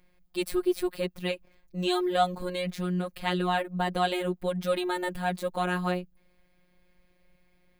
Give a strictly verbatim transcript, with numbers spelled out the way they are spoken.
কিছু কিছু ক্ষেত্রে নিয়ম লঙ্ঘনের জন্য খেলোয়াড় বা দলের উপর জরিমানা ধার্য করা হয়।